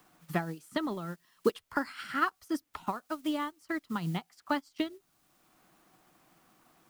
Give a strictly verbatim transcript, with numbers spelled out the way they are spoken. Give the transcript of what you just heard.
very similar, which perhaps is part of the answer to my next question.